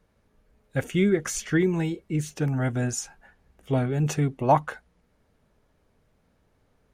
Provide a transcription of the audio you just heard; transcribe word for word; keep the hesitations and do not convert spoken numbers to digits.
A few extremely eastern rivers flow into Block.